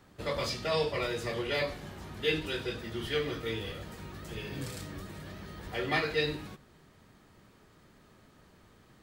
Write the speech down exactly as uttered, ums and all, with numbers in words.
Capacitados para desarrollar dentro de esta institución nuestra idea. Eh, al margen